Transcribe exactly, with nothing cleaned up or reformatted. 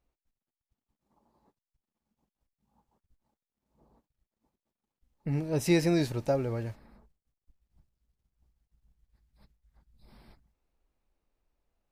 Ujú, sigue siendo disfrutable, vaya.